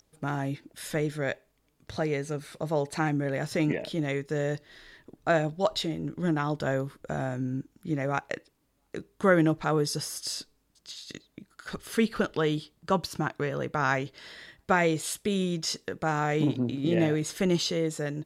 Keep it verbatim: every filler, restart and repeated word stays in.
My favourite players of, of all time, really. I think, yeah. you know, the uh, watching Ronaldo, um, you know, I, growing up, I was just frequently gobsmacked, really, by by his speed, by, mm-hmm, you yeah. know, his finishes and